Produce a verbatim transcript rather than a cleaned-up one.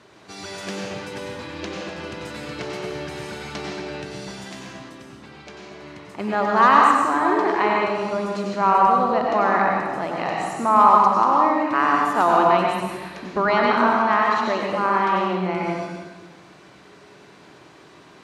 And the last one, I'm going to draw a little bit more like a small, taller hat, so a nice brim on that straight line, and then